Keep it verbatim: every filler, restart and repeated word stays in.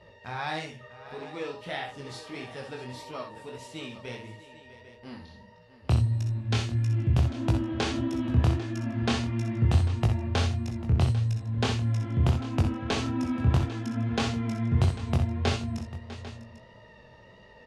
Alright? For the real cats in the streets that's living the struggle for the seed, baby. Mm.